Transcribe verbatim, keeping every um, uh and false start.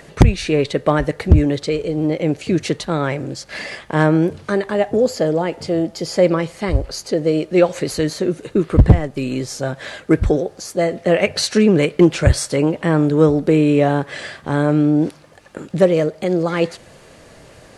appreciated by the community in, in future times. Um, and I'd also like to, to say my thanks to the, the officers who've, who prepared these uh, reports. They're, they're extremely interesting and will be uh, um, very enlightening.